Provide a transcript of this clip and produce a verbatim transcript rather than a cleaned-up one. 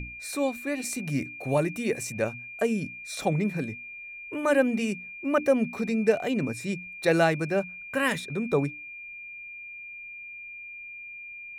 Software quality ꯑꯁꯤꯗ ꯑꯩ ꯁꯥꯎꯅꯤꯡꯍꯜꯂꯤ ꯃꯔꯝꯗꯤ ꯃꯇꯝ ꯈꯨꯗꯤꯡꯗ ꯑꯩꯅ ꯃꯁꯤ ꯆꯂꯥꯏꯕꯗ ꯀ꯭ꯔꯥꯁ ꯑꯗꯨꯝ ꯇꯧꯏ꯫